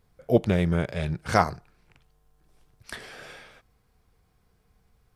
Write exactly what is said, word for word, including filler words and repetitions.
opnemen en gaan.